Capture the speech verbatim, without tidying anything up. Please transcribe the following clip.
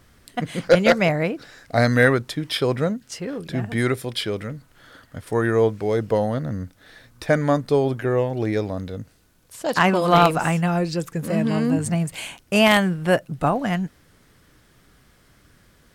And you're married? I am married with two children. Two, Two yes. beautiful children. My four-year-old boy, Bowen, and ten-month-old girl, Leah London. Such I cool love, names. I know, I was just going to say mm-hmm. I love those names. And the Bowen,